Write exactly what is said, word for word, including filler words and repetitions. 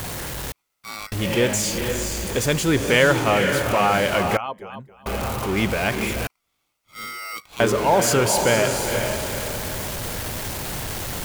He gets essentially bear hugged by a goblin, Gleebeck, has also spent